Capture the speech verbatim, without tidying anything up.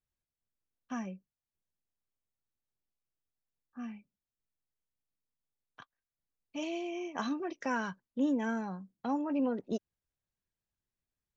はい。はい。ええー、青森か。いいな。青森もいい。